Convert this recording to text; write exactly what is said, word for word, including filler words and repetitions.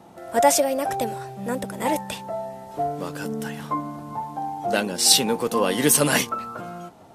私がいなくてもなんとかなるって。分かったよ。だが死ぬことは許さない。